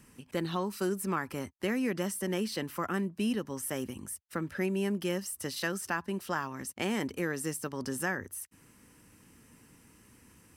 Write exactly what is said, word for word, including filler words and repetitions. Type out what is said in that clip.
than Whole Foods Market. They're your destination for unbeatable savings, from premium gifts to show-stopping flowers and irresistible desserts.